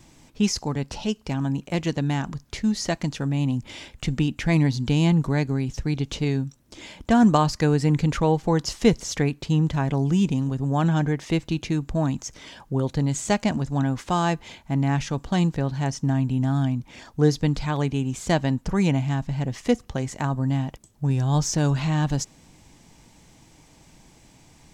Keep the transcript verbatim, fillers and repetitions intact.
He scored a takedown on the edge of the mat with two seconds remaining to beat trainers Dan Gregory three to two. Don Bosco is in control for its fifth straight team title, leading with one hundred fifty-two points. Wilton is second with one oh five, and Nashville Plainfield has ninety-nine. Lisbon tallied eighty-seven, three and a half ahead of fifth place Alburnett. We also have a